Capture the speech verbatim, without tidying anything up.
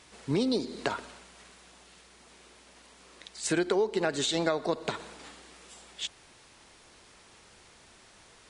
見に行った。すると大きな地震が起こった。